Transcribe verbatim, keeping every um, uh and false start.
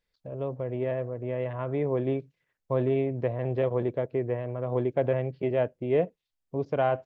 चलो बढ़िया है, बढ़िया। यहाँ भी होली होली दहन, जब होलिका की दहन मतलब होलिका दहन की जाती है, उस रात